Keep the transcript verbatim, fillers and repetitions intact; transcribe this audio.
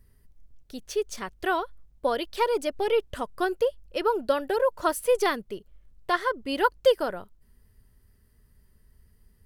କିଛି ଛାତ୍ର ପରୀକ୍ଷାରେ ଯେପରି ଠକନ୍ତି ଏବଂ ଦଣ୍ଡରୁ ଖସିଯାଆନ୍ତି, ତାହା ବିରକ୍ତିକର